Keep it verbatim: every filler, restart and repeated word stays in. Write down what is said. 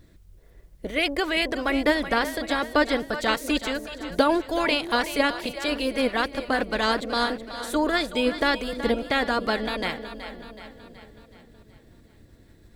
ऋग्वेद मंडल दस जां भजन पचासी च द'ऊं घोड़ें आसेआ खिच्चे गेदे रथ पर बराजमान सूरज देवता दी त्रीमतै दा बर्णन ऐ।